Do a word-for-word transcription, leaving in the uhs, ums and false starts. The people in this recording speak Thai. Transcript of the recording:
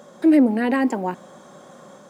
ทำไมมึงหน้าด้านจังวะ